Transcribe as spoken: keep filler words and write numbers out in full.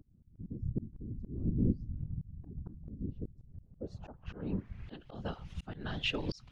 restructuring and other financials